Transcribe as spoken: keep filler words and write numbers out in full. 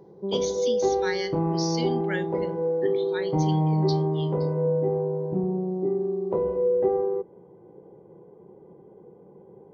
This ceasefire was soon broken and fighting continued.